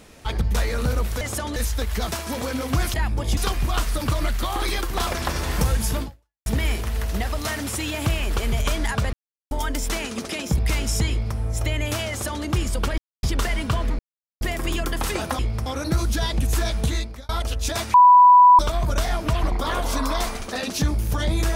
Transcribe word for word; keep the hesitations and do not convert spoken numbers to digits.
I can play a little fist on this sticker. But when the wind stop what you so bust, I'm gonna call you bluff. Words from men, never let them see your hand. In the end, I bet you understand. You can't, you can't see. Standing here, it's only me. So play your bet and go prepare for your defeat. On the new jacket set, kick, got your check. Over there, wanna bounce your neck. Ain't you afraid?